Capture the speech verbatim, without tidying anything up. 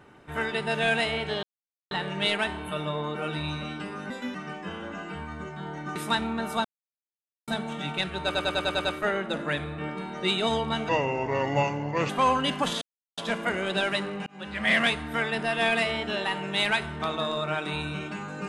And me right for Lorelei. Swam and swam, swam, she came to the, the, the, the, the further brim. The old man got along the only pushed her further in. But you may right for little ladle and me right for Lorelei.